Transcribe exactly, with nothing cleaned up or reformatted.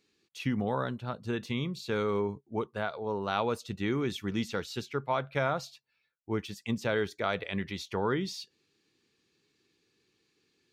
two more on to, to the team. So what that will allow us to do is release our sister podcast, which is Insider's Guide to Energy Stories.